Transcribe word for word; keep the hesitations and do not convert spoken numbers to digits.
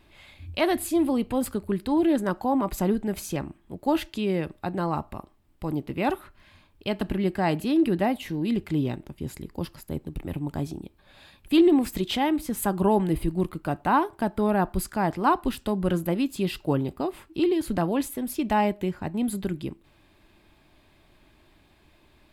Этот символ японской культуры знаком абсолютно всем. У кошки одна лапа поднята вверх, это привлекает деньги, удачу или клиентов, если кошка стоит, например, в магазине. В фильме мы встречаемся с огромной фигуркой кота, которая опускает лапу, чтобы раздавить ей школьников, или с удовольствием съедает их одним за другим.